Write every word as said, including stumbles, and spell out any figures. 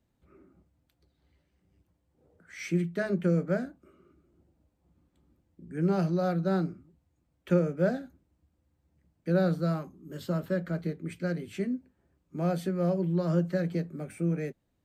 Şirkten tövbe, günahlardan tövbe, biraz daha mesafe kat etmişler için masivahullah'ı terk etmek sureti